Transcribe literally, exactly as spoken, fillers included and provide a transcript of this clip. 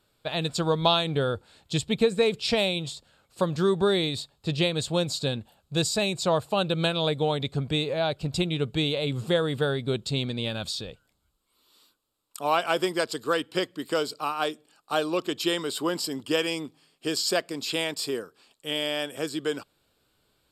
And it's a reminder, just because they've changed from Drew Brees to Jameis Winston, the Saints are fundamentally going to com- uh, continue to be a very, very good team in the N F C. Oh, I, I think that's a great pick because I I look at Jameis Winston getting his second chance here. And has he been